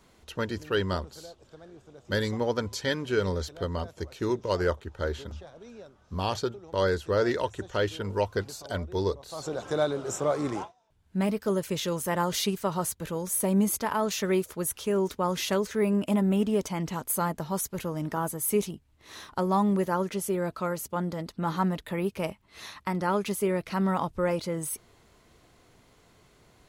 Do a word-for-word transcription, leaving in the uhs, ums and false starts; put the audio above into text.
twenty-three months, meaning more than ten journalists per month are killed by the occupation, martyred by Israeli occupation rockets and bullets. Medical officials at Al-Shifa Hospital say Mister Al-Sharif was killed while sheltering in a media tent outside the hospital in Gaza City, along with Al Jazeera correspondent Mohammed Karike and Al Jazeera camera operators